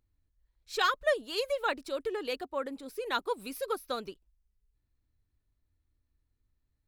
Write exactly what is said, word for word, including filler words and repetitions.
షాప్లో ఏదీ వాటి చోటులో లేకపోవడం చూసి నాకు విసుగొస్తోంది.